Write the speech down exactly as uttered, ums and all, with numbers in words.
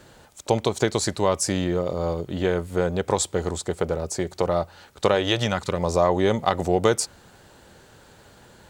v, tomto, v tejto situácii je v neprospech Ruskej federácie, ktorá, ktorá je jediná, ktorá má záujem, ak vôbec,